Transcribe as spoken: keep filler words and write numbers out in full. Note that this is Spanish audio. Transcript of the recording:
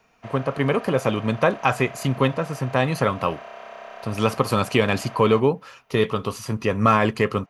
Cuenta primero que la salud mental hace cincuenta, sesenta años era un tabú. Entonces las personas que iban al psicólogo, que de pronto se sentían mal, que de pronto